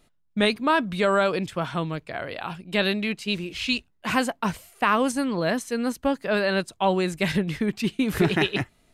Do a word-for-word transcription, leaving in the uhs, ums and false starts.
Make my bureau into a homework area. Get a new T V. She has a thousand lists in this book, and it's always get a new T V.